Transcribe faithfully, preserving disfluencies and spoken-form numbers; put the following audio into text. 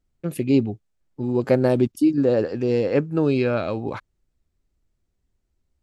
في جيبه، وكان بيديه ل- لابنه ي- او